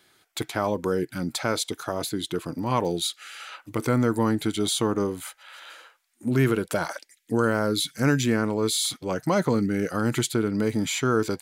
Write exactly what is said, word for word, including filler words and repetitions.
to calibrate and test across these different models, but then they're going to just sort of leave it at that. Whereas energy analysts like Michael and me are interested in making sure that